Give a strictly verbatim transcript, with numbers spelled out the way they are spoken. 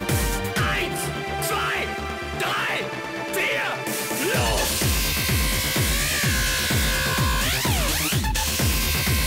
Eins, zwei, drei, vier, los!